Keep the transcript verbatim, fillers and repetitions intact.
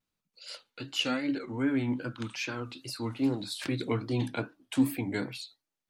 A child wearing a blue shirt is walking on the street holding up two fingers.